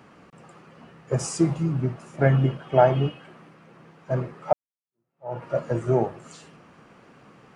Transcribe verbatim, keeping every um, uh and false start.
A city with friendly climate and culture of the Azores.